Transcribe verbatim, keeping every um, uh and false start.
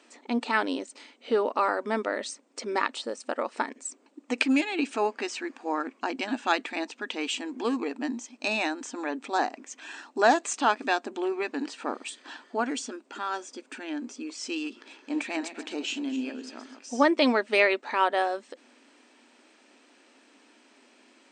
and counties who are members to match those federal funds. The Community Focus Report identified transportation, blue ribbons, and some red flags. Let's talk about the blue ribbons first. What are some positive trends you see in transportation in the Ozarks? One thing we're very proud of